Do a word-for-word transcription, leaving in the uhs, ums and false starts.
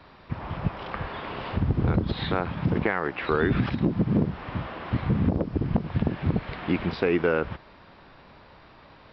That's uh, the garage roof. You can see the